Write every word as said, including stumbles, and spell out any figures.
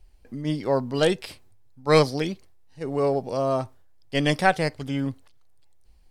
me or Blake Brosley will uh, get in contact with you